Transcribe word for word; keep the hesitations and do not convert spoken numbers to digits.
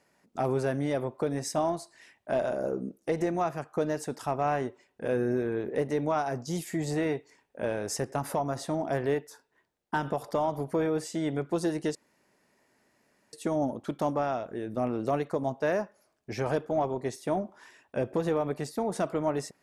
à vos amis, à vos connaissances. Euh, aidez-moi à faire connaître ce travail, euh, aidez-moi à diffuser euh, cette information, elle est importante. Vous pouvez aussi me poser des questions tout en bas dans, dans les commentaires, je réponds à vos questions. Euh, posez-moi vos questions ou simplement laissez